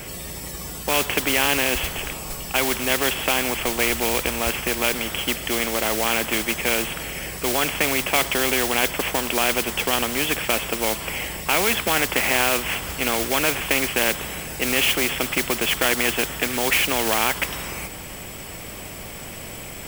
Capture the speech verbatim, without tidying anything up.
Well, to be honest, I would never sign with a label unless they let me keep doing what I want to do, because the one thing we talked earlier when I performed live at the Toronto Music Festival, I always wanted to have, you know, one of the things that initially some people described me as an emotional rock.